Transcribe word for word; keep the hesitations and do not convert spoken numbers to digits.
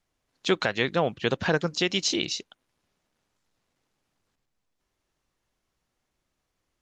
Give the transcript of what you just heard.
就感觉让我觉得拍的更接地气一些。